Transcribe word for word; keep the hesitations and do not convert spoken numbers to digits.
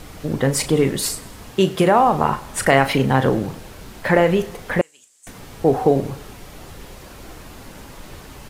Ordens grus. I grava ska jag finna ro. Klövit, klövit och ho.